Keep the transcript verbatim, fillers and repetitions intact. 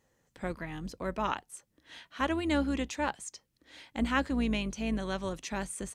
programs, or bots? How do we know who to trust? And how can we maintain the level of trust